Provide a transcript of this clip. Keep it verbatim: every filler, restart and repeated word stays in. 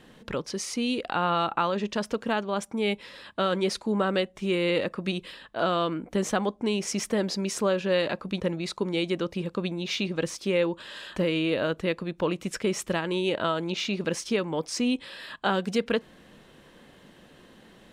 procesy, ale že častokrát vlastne neskúmame tie, akoby, ten samotný systém v zmysle, že akoby ten výskum nejde do tých akoby nižších vrstiev tej, tej akoby politickej strany, nižších vrstiev moci, kde pred